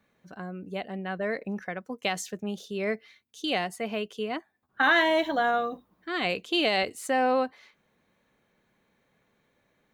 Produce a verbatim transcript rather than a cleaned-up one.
Um, yet another incredible guest with me here, Kia. Say hey, Kia. Hi, hello. Hi, Kia. So